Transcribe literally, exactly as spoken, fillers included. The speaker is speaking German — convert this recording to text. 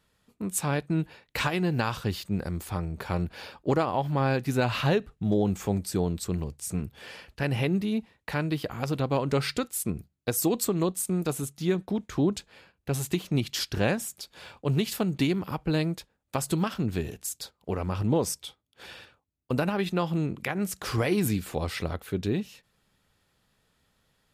Zeiten keine Nachrichten empfangen kann oder auch mal diese Halbmondfunktion zu nutzen. Dein Handy kann dich also dabei unterstützen, es so zu nutzen, dass es dir gut tut, dass es dich nicht stresst und nicht von dem ablenkt, was du machen willst oder machen musst. Und dann habe ich noch einen ganz crazy Vorschlag für dich.